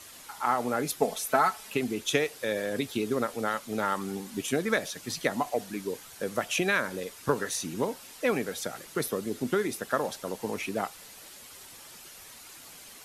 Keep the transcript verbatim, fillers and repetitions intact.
ha una risposta che invece eh, richiede una, una, una decisione diversa, che si chiama obbligo eh, vaccinale progressivo e universale. Questo dal mio punto di vista, caro Oscar, lo conosci da